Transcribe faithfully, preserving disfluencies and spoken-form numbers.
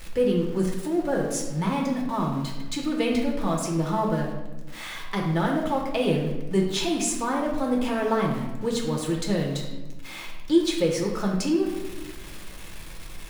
Betty with four boats manned and armed to prevent her passing the harbour. At nine o'clock a m, the chase fired upon the Carolina, which was returned. Each vessel continued